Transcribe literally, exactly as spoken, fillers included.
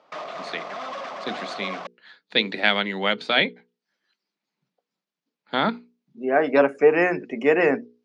Let's see. It's an interesting thing to have on your website. Huh? Yeah, you got to fit in to get in.